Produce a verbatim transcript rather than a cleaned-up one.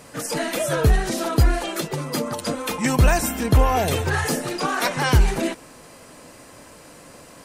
You bless the boy.